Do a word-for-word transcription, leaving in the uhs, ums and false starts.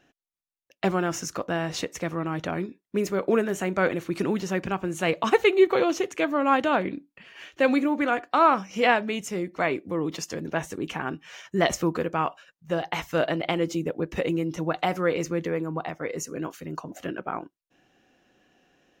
everyone else has got their shit together and I don't. It means we're all in the same boat. And if we can all just open up and say, I think you've got your shit together and I don't, then we can all be like, oh, yeah, me too. Great. We're all just doing the best that we can. Let's feel good about the effort and energy that we're putting into whatever it is we're doing and whatever it is that we're not feeling confident about.